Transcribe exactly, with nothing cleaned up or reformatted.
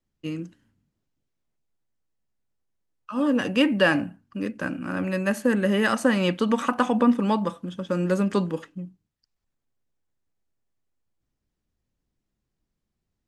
اه لا، جدا جدا، انا من الناس اللي هي اصلا يعني بتطبخ حتى حبا في المطبخ، مش عشان لازم تطبخ يعني.